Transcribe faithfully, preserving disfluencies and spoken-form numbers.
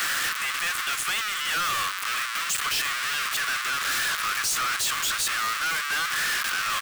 des pertes de vingt milliards pour les douze prochains mois au Canada en restauration. Ça, c'est en un an. Alors,